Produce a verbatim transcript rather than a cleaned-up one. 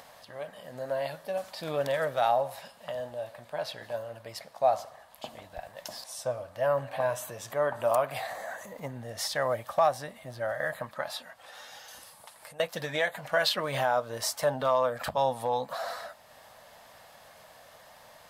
through it, and then I hooked it up to an air valve and a compressor down in a basement closet. I'll show you that next. So down past this guard dog in the stairway closet is our air compressor. Connected to the air compressor we have this ten dollar twelve volt